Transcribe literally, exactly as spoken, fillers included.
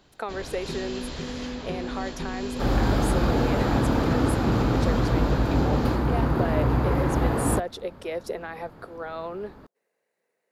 conversations and hard times. Absolutely it has, because church is made for people. Yeah. But it has been such a gift, and I have grown